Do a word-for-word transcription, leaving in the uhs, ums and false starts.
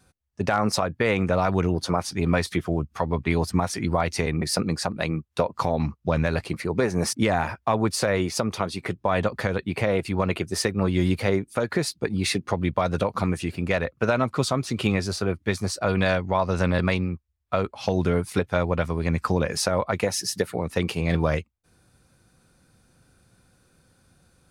The downside being that I would automatically, and most people would probably automatically write in something, something dot com when they're looking for your business. Yeah, I would say sometimes you could buy .co dot uk if you want to give the signal you're U K focused, but you should probably buy the .com if you can get it. But then, of course, I'm thinking as a sort of business owner rather than a main holder of Flipper, whatever we're going to call it. So I guess it's a different one of thinking anyway.